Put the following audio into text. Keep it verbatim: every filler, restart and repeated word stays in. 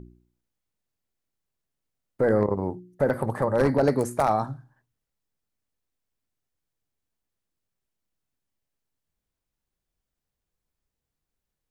Pero, pero como que a uno igual le gustaba.